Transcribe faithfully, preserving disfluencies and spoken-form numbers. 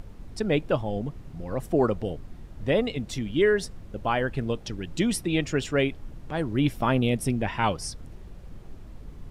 to make the home more affordable. Then, in two years, the buyer can look to reduce the interest rate by refinancing the house.